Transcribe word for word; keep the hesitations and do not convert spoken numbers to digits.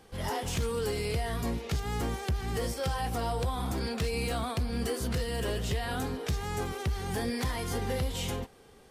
I truly am. This life I want beyond this bitter jam. The night's a bitch.